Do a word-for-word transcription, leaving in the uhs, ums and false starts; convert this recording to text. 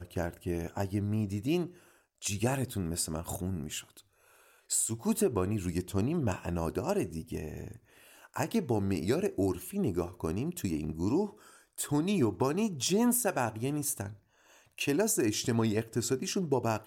کرد که اگه میدیدین جیگرتون مثل من خون میشد. سکوت بانی روی تونی معناداره دیگه. اگه با معیار عرفی نگاه کنیم توی این گروه تونی و بانی جنس بقیه نیستن. کلاس اجتماعی اقتصادیشون با بقیه